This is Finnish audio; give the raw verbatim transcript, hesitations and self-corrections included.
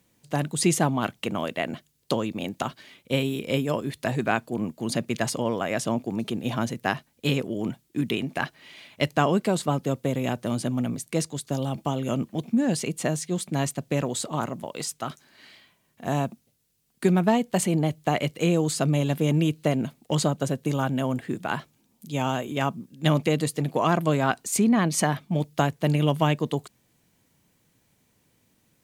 Tämä niin kuin sisämarkkinoiden toiminta ei, ei ole yhtä hyvä kuin, kuin se pitäisi olla ja se on kumminkin ihan sitä E U:n ydintä. Että oikeusvaltioperiaate on semmoinen, mistä keskustellaan paljon, mutta myös itse asiassa just näistä perusarvoista. Ää, kyllä mä väittäisin, että, että E U:ssa meillä vielä niiden osalta se tilanne on hyvä. Ja, ja ne on tietysti niin kuin arvoja sinänsä, mutta että niillä on vaikutuksia